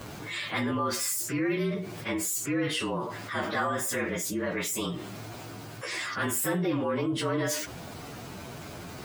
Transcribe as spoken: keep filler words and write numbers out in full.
and the most spirited and spiritual Havdalah service you've ever seen. On Sunday morning, join us